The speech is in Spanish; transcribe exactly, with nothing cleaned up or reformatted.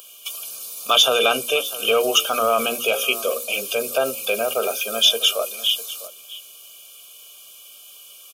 Más adelante, Leo busca nuevamente a Fito e intentan tener relaciones sexuales.